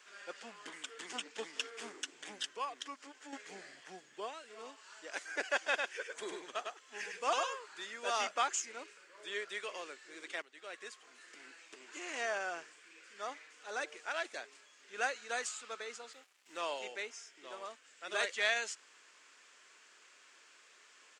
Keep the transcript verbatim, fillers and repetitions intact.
boom, boom, boom, boom, boom, boom, ba, boom, boom, boom, boom, boom, ba, you know? Yeah. Boom, ba, boom, ba. Do you uh, beatbox, you know? Do you do you go? Oh, look, look at the camera. Do you go like this? Yeah. You know, I like it. I like that. You like you like super bass also? No. Deep bass? No. You don't know? You like, like jazz?